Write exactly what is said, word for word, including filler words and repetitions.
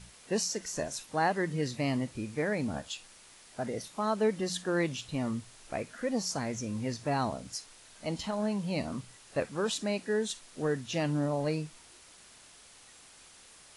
This success flattered his vanity very much, but his father discouraged him by criticizing his ballads and telling him that verse makers were generally